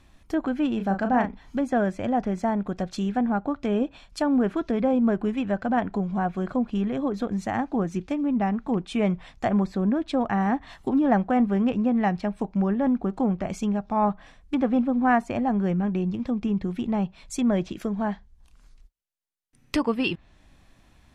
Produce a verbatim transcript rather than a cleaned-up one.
Thưa quý vị và các bạn, bây giờ sẽ là thời gian của tạp chí Văn hóa Quốc tế. Trong mười phút tới đây, mời quý vị và các bạn cùng hòa với không khí lễ hội rộn rã của dịp Tết Nguyên đán cổ truyền tại một số nước châu Á, cũng như làm quen với nghệ nhân làm trang phục múa lân cuối cùng tại Singapore. Biên tập viên Phương Hoa sẽ là người mang đến những thông tin thú vị này. Xin mời chị Phương Hoa. Thưa quý vị,